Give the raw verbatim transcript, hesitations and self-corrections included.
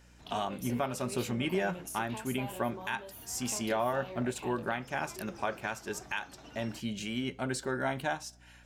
Um, you can find us on social media. I'm tweeting from at CCR underscore Grindcast, and the podcast is at M T G underscore Grindcast.